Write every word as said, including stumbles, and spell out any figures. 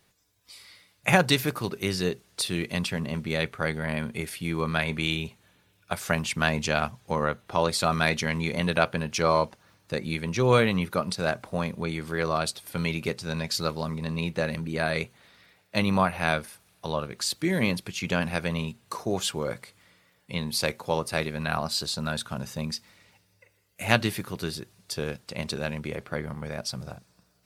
How difficult is it to enter an M B A program if you were maybe a French major or a poli-sci major and you ended up in a job that you've enjoyed and you've gotten to that point where you've realized, for me to get to the next level, I'm going to need that M B A, and you might have a lot of experience, but you don't have any coursework in, say, qualitative analysis and those kind of things. How difficult is it to, to enter that M B A program without some of that?